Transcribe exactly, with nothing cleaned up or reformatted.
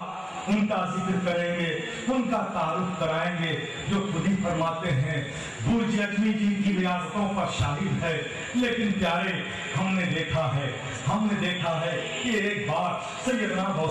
उनका जिक्र करेंगे, उनका तारुफ कराएंगे, जो खुद ही फरमाते हैं बुर्ज अजमी जिनकी रियासतों पर शाहिद है। लेकिन प्यारे, हमने देखा है हमने देखा है कि एक बार सैयदना